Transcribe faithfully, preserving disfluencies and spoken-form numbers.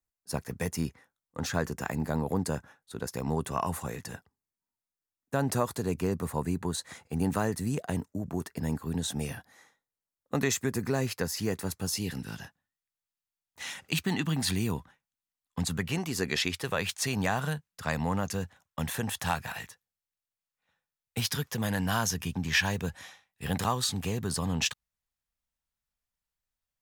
sagte Betty und schaltete einen Gang runter, sodass der Motor aufheulte. Dann tauchte der gelbe V W-Bus in den Wald wie ein U-Boot in ein grünes Meer. Und ich spürte gleich, dass hier etwas passieren würde. Ich bin übrigens Leo. Und zu Beginn dieser Geschichte war ich zehn Jahre, drei Monate und fünf Tage alt. Ich drückte meine Nase gegen die Scheibe, während draußen gelbe Sonnenstrahlen